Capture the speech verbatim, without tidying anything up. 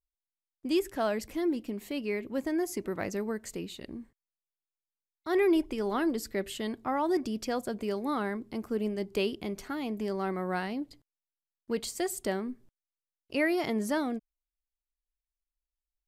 These colors can be configured within the Supervisor workstation. Underneath the alarm description are all the details of the alarm, including the date and time the alarm arrived, which system, area and zone,